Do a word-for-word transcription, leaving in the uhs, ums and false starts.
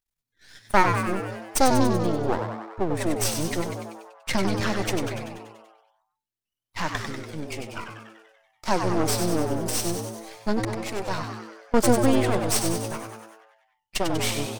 仿佛在命令我步入其中，成为他的主人。他肯定知道，他跟我心有灵犀，能感受到我最微弱的心跳。正是